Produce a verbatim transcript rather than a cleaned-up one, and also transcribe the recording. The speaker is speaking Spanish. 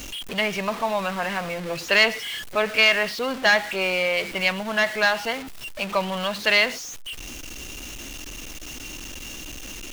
y nos hicimos como mejores amigos los tres, porque resulta que teníamos una clase en común los tres